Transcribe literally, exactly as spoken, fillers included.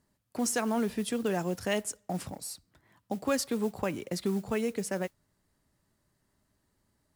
concernant le futur de la retraite en France. En quoi est-ce que vous croyez ? Est-ce que vous croyez que ça va